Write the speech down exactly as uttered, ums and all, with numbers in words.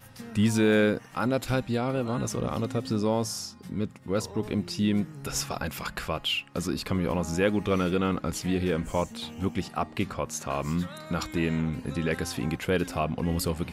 Diese anderthalb Jahre waren das oder anderthalb Saisons mit Westbrook im Team, das war einfach Quatsch. Also ich kann mich auch noch sehr gut daran erinnern, als wir hier im Pod wirklich abgekotzt haben, nachdem die Lakers für ihn getradet haben. Und man muss ja auch wirklich